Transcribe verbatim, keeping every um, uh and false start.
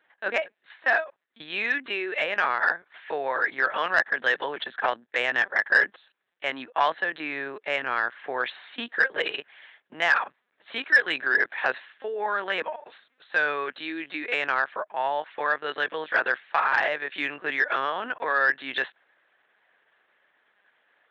Okay, so you do A and R for your own record label, which is called Bayonet Records, and you also do A and R for Secretly. Now, Secretly Group has four labels. So do you do A and R for all four of those labels, rather five if you include your own, or do you just